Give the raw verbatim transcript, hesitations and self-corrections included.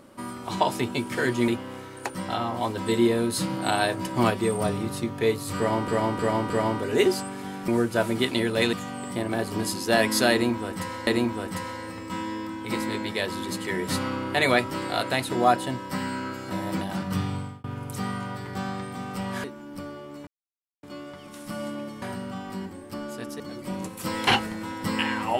all the encouraging uh, on the videos. I have no idea why the YouTube page is growing, growing, growing, growing, but it is. The words I've been getting here lately, I can't imagine this is that exciting, but exciting, but I guess maybe you guys are just curious. Anyway, uh, thanks for watching. And uh, that's it. Ow.